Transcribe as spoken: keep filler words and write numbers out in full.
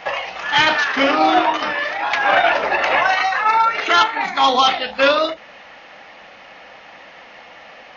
That's cool. Truckers know what to do.